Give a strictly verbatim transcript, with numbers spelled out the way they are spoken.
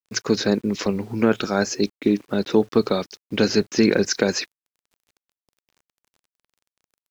Quotienten von hundertdreißig gilt man als hochbegabt, unter siebzig als geistig